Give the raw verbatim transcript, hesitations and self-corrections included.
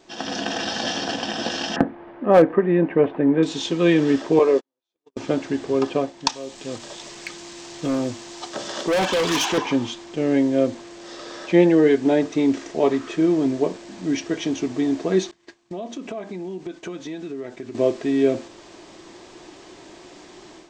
All right, pretty interesting. There's a civilian reporter, defense reporter, talking about uh, uh, blackout restrictions during uh, January of nineteen forty-two and what restrictions would be in place. And also talking a little bit towards the end of the record about the uh,